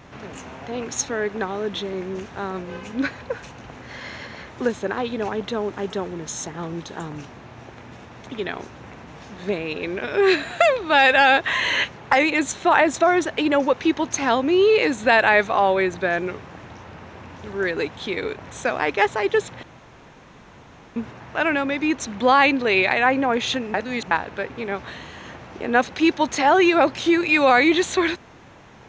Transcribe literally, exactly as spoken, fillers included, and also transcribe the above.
Thanks for acknowledging, um listen, I you know, I don't I don't wanna sound, um, you know, vain, but, uh, I mean, as far as far as, you know, what people tell me is that I've always been really cute, so I guess I just I don't know, maybe it's blindly. I I know I shouldn't do that, but, you know, enough people tell you how cute you are, you just sort of